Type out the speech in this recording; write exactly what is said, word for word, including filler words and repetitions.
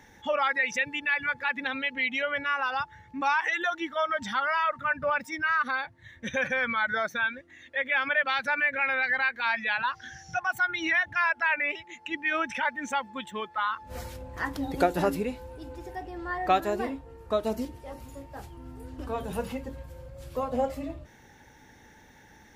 और आज ऐसा दिन आयल बा का दिन हमें वीडियो में ना लाला बाहे लोग की कोनो झगड़ा और कंट्रोवर्सी ना है मर्दोसा में एक हमारे भाषा में गण रगड़ा कहा जाला। तो बस हम ये कहता नहीं कि व्यूज खातिर सब कुछ होता। का चाहती रे का चाहती रे का चाहती का चाहती का चाहती रे